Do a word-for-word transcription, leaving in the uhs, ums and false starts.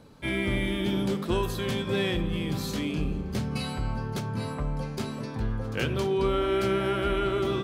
You were closer than you seem, and the world